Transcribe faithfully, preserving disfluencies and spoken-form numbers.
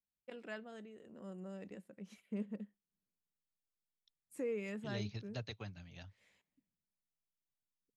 El Real Madrid no, no debería estar ahí. Sí, Y le dije, exacto. date cuenta, amiga.